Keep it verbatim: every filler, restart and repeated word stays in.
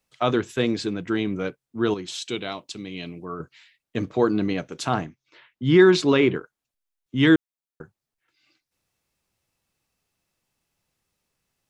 other things in the dream that really stood out to me and were important to me at the time. Years later, years later,